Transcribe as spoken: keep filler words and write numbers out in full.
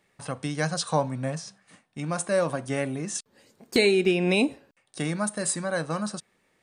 Ανθρωποί, γεια σας χόμινες. Είμαστε ο Βαγγέλης και η Ειρήνη και είμαστε σήμερα εδώ να σας